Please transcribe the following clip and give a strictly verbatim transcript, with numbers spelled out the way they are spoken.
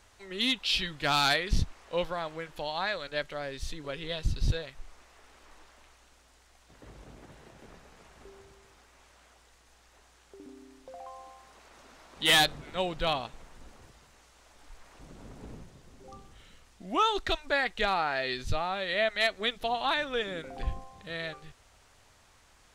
meet you guys over on Windfall Island after I see what he has to say. Yeah, no duh. Welcome back, guys. I am at Windfall Island, and